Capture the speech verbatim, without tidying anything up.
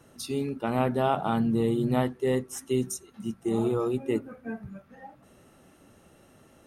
between Canada and the United States deteriorated.